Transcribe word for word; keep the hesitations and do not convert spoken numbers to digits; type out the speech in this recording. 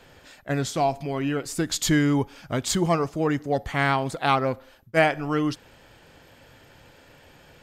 in his sophomore year at six two, uh, two hundred forty-four pounds, out of Baton Rouge.